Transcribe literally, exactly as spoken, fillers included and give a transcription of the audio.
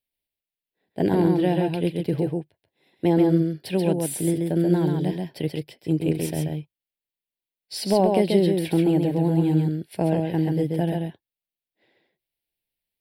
Den andra har krypt ihop med en trådsliten nalle tryckt intill sig. Svaga ljud från nedervåningen för henne vidare.